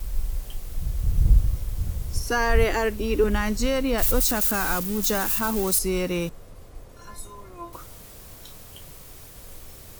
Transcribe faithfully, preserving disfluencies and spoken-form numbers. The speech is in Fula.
Sare ardiido Nigeria ɗo chaka Abuja ha hosere Aso Rock.